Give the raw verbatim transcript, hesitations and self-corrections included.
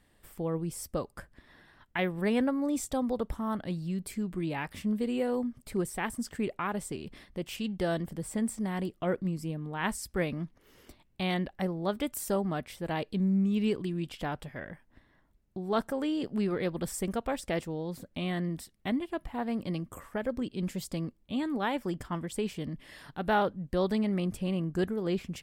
before we spoke. I randomly stumbled upon a YouTube reaction video to Assassin's Creed Odyssey that she'd done for the Cincinnati Art Museum last spring, and I loved it so much that I immediately reached out to her. Luckily, we were able to sync up our schedules and ended up having an incredibly interesting and lively conversation about building and maintaining good relationships